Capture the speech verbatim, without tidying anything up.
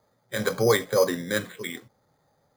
and the boy felt immensely